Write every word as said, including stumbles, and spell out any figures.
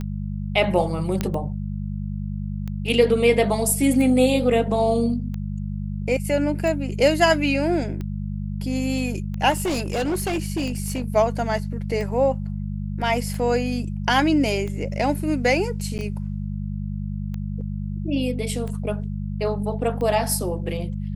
É bom, é muito bom. Ilha do Medo é bom, Cisne Negro é bom. Esse eu nunca vi. Eu já vi um que, assim, eu não sei se se volta mais pro terror, mas foi Amnésia. É um filme bem antigo. E deixa eu, pro- eu vou procurar sobre.